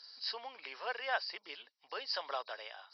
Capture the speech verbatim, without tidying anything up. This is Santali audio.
ᱥᱩᱢᱩᱝ ᱞᱤᱵᱷᱟᱨ ᱨᱮᱭᱟᱜ ᱥᱤᱵᱤᱞ ᱵᱟᱹᱧ ᱥᱟᱢᱵᱲᱟᱣ ᱫᱟᱲᱮᱭᱟᱜᱼᱟ ᱾